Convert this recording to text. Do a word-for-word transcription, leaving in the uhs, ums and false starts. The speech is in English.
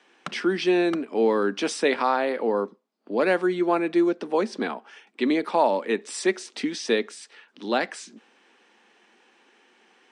intrusion or just say hi or whatever you want to do with the voicemail. Give me a call. It's six two six Lex